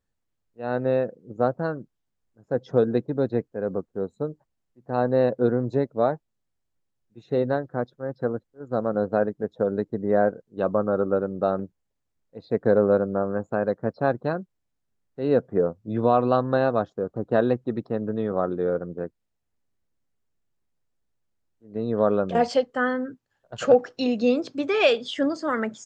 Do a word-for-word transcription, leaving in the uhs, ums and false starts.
Yani zaten mesela çöldeki böceklere bakıyorsun. Bir tane örümcek var. Bir şeyden kaçmaya çalıştığı zaman özellikle çöldeki diğer yaban arılarından, eşek arılarından vesaire kaçarken şey yapıyor. Yuvarlanmaya başlıyor. Tekerlek gibi kendini yuvarlıyor örümcek. Bildiğin yuvarlanıyor. Gerçekten çok ilginç. Bir de şunu sormak